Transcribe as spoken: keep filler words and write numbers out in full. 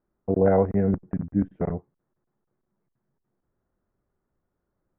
allow him to do so.